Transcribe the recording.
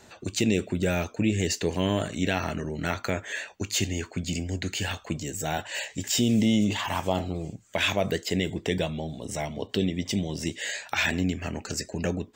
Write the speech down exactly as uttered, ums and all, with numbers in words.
ukeneye kujya kuri restaurant iri ahantu runaka, ukeneye kugira imodoka ihakugeza. Ikindi hari abantu baha badakeneye gutega za moto n'ibiki muzi ahanini impanuka zikunda